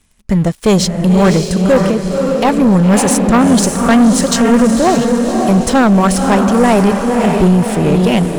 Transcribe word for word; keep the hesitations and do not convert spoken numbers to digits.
opened the fish in order to cook it. Everyone was astonished at finding such a little boy, and Tom was quite delighted at being free again.